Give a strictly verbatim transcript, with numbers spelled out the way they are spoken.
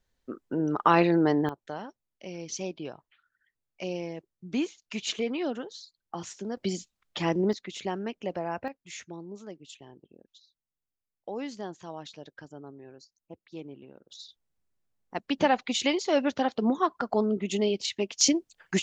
Imm, Iron Man'in hatta, eee, şey diyor, eee, "Biz güçleniyoruz, aslında biz kendimiz güçlenmekle beraber düşmanımızı da güçlendiriyoruz. O yüzden savaşları kazanamıyoruz, hep yeniliyoruz." Ya, bir taraf güçlenirse öbür taraf da muhakkak onun gücüne yetişmek için